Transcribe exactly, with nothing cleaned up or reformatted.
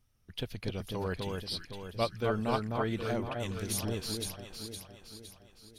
certificate authority, but they're not grayed out in this list.